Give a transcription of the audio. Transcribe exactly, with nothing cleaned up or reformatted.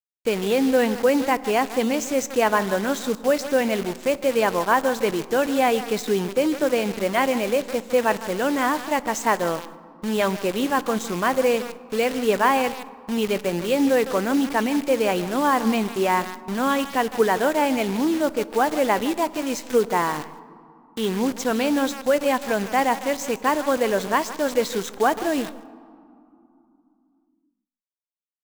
Teniendo en cuenta que hace meses que abandonó su puesto en el bufete de abogados de Vitoria y que su intento de entrenar en el F C Barcelona ha fracasado, ni aunque viva con su madre, Claire Liebaer, ni dependiendo económicamente de Ainhoa Armentia, no hay calculadora en el mundo que cuadre la vida que disfruta. Y mucho menos puede afrontar hacerse cargo de los gastos de sus cuatro hijos.